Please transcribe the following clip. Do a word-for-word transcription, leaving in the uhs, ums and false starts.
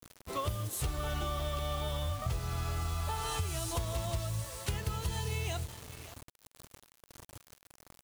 consuelo. Ay, amor, que no daría.